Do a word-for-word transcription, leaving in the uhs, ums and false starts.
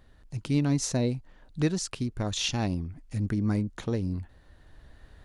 Again I say, let us keep our shame and be made clean.